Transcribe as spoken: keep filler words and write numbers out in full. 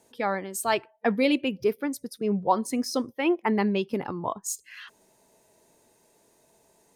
Kieran, is like a really big difference between wanting something and then making it a must.